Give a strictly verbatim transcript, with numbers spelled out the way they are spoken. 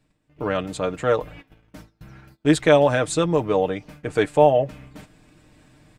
around inside the trailer. These cattle have some mobility. If they fall,